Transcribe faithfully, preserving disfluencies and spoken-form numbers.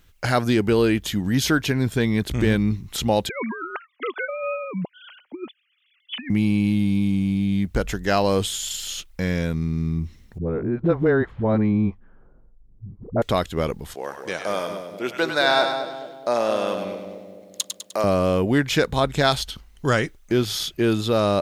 have the ability to research anything. It's mm-hmm. been small to me, Petrogalos, and what? It's a very funny. I've talked about it before. Yeah. Um, there's been that um, uh, Weird Shit podcast. Right. Is is uh,